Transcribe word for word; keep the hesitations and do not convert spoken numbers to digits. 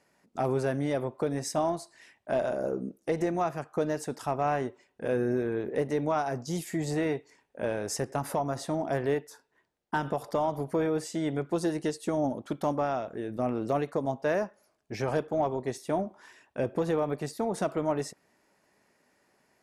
à vos amis, à vos connaissances. Euh, aidez-moi à faire connaître ce travail, euh, aidez-moi à diffuser euh, cette information, elle est importante. Vous pouvez aussi me poser des questions tout en bas dans, le, dans les commentaires, je réponds à vos questions. Euh, posez-moi vos questions ou simplement laissez